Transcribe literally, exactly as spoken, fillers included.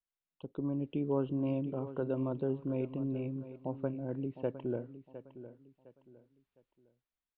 The community was named after the mother's maiden name of an early settler.